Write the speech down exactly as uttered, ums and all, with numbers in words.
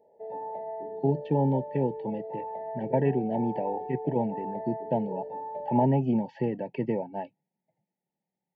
校長の手を止めて流れる涙をエプロンで拭ったのは玉ねぎのせいだけではない。